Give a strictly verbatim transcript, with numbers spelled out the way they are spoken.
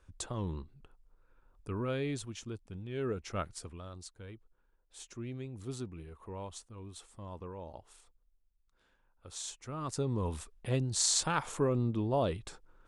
toned. The rays which lit the nearer tracts of landscape streaming visibly across those farther off. A stratum of ensaffroned light